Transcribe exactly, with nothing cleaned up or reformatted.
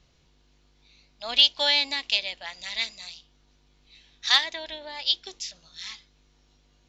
乗り越えなければならないハードルはいくつもある。